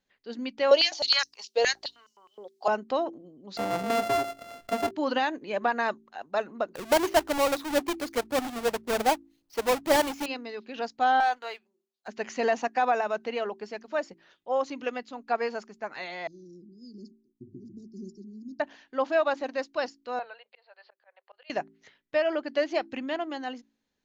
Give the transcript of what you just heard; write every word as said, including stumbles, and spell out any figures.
Entonces, mi teoría sería, espérate un, un cuánto, o sea, se pudran y van a, van, van, van a estar como los juguetitos que ponen de cuerda, se voltean y siguen medio que raspando y hasta que se les acaba la batería o lo que sea que fuese, o simplemente son cabezas que están, eh, lo feo va a ser después, toda la limpieza de esa carne podrida, pero lo que te decía, primero me analizo